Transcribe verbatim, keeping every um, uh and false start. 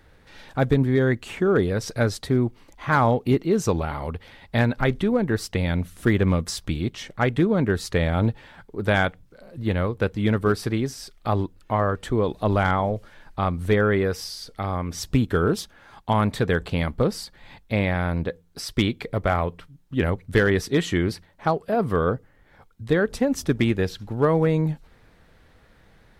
I've been very curious as to how it is allowed, and I do understand freedom of speech. I do understand that, you know, that the universities uh, are to uh, allow um, various um, speakers onto their campus and speak about, you know, various issues. However, there tends to be this growing